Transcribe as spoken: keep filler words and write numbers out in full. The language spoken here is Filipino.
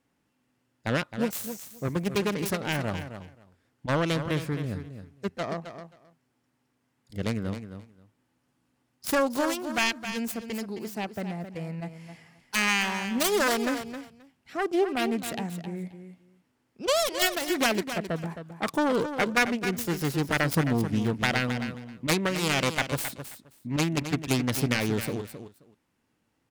Tama? Yes. Or maghintay ka na isang araw. Mawala yung pressure niya. Ito, oh. Galing, no? So, going back dun sa pinag-uusapan natin, ah, uh, ngayon, how do you manage anger? Hindi, nagalit ka pa ba? Ako, ang daming instances yung parang sa movie, yung parang may mangyayari tapos may nag-play na scenario sa uso.